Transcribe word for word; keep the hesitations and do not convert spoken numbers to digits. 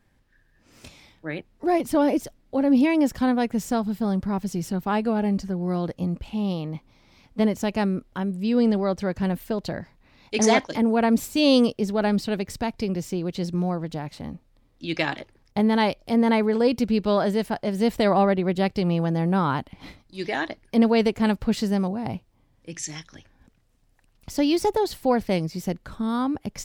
Right? Right. So it's what I'm hearing is kind of like the self-fulfilling prophecy. So if I go out into the world in pain, then it's like I'm I'm viewing the world through a kind of filter. Exactly. And what, and what I'm seeing is what I'm sort of expecting to see, which is more rejection. You got it. And then I and then I relate to people as if as if they're already rejecting me when they're not. You got it. In a way that kind of pushes them away. Exactly. So you said those four things. You said calm,